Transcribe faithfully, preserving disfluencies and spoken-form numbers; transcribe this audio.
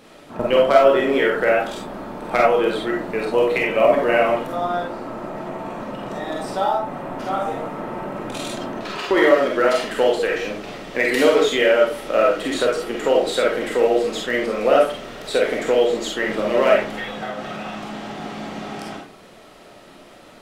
No pilot in the aircraft. The pilot is, is located on the ground. And stop. We are in the ground control station. And if you notice, you have uh, two sets of controls. A set of controls and screens on the left, a set of controls and screens on the right.